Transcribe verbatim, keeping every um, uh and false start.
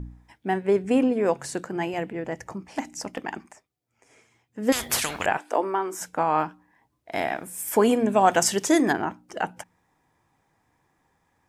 Men vi vill ju också kunna erbjuda ett komplett sortiment. Vi tror att om man ska eh, få in vardagsrutinen att, att